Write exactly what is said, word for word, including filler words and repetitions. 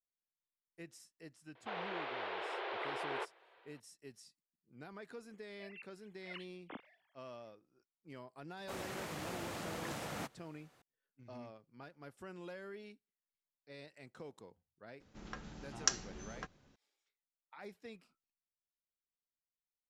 It's it's the two newer guys. Okay, so it's it's it's not my cousin Dan, cousin Danny, uh, you know, Annihilator, Tony, mm-hmm. uh, my my friend Larry, and and Coco. Right, that's everybody. Right. I think